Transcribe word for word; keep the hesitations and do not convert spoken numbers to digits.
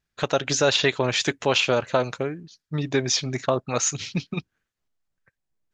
Bu kadar güzel şey konuştuk. Boş ver kanka. Midemiz şimdi kalkmasın.